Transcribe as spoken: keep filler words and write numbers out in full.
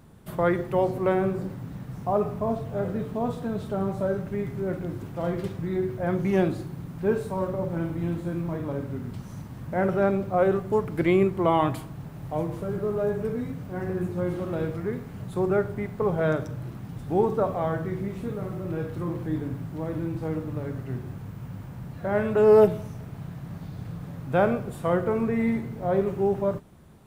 five top lines. I'll first, at the first instance, I'll try to create ambience, this sort of ambience in my library. And then I'll put green plants outside the library and inside the library so that people have both the artificial and the natural feeling while inside the library. And uh, then certainly I'll go for